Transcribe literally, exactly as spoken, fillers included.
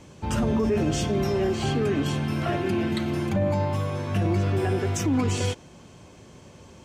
천구백이십육 년 시월 이십팔 일 경상남도 충무시